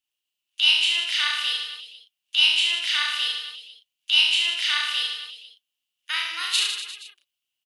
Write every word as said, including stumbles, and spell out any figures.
Andrew Coffey. Andrew Coffey. Andrew Coffey. I'm much